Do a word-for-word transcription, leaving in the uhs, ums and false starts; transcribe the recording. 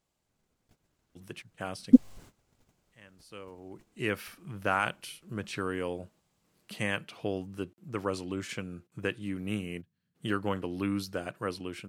that you're casting. And so if that material can't hold the, the resolution that you need, you're going to lose that resolution